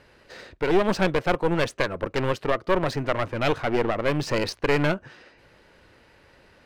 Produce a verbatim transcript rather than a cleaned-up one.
Pero hoy vamos a empezar con un estreno, porque nuestro actor más internacional, Javier Bardem, se estrena